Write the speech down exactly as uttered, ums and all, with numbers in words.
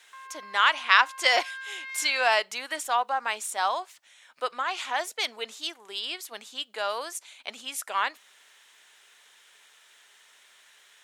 to not have to to uh, do this all by myself. But my husband, when he leaves, when he goes and he's gone